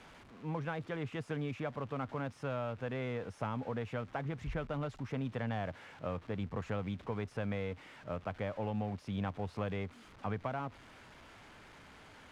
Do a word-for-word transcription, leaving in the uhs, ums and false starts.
možná i chtěl ještě silnější a proto nakonec tedy sám odešel. Takže přišel tenhle zkušený trenér, který prošel Vítkovicemi, také Olomoucí naposledy a vypadá